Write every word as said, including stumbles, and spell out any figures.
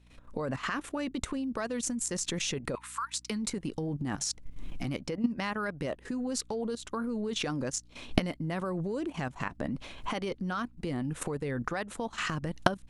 or the halfway between brothers and sisters should go first into the old nest. And it didn't matter a bit who was oldest or who was youngest, and it never would have happened had it not been for their dreadful habit of